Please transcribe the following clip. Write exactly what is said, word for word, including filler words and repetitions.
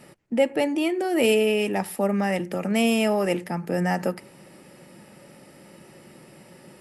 Dependiendo de la forma del torneo, del campeonato